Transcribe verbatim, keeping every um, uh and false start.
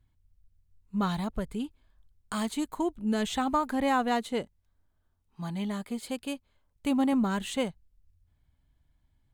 મારા પતિ આજે ખૂબ નશામાં ઘરે આવ્યા છે. મને લાગે છે કે તે મને મારશે.